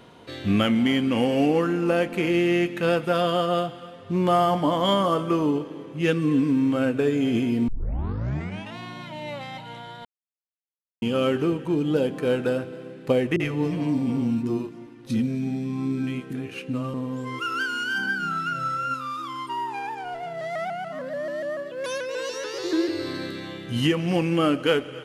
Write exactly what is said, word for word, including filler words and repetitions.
నమ్మినోళ్ళకే కదా నామాలు ఎన్నడైన అడుగుల కడ పడి ఉందు చిన్ని కృష్ణ. యమున గట్టు